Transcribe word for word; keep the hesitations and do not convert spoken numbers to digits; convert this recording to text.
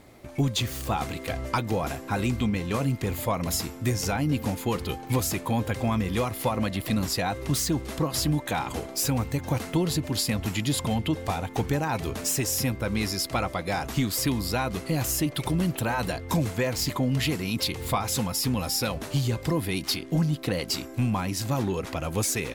O de fábrica. Agora, além do melhor em performance, design e conforto, você conta com a melhor forma de financiar o seu próximo carro. São até quatorze por cento de desconto para cooperado, sessenta meses para pagar e o seu usado é aceito como entrada. Converse com um gerente, faça uma simulação e aproveite. Unicred, mais valor para você.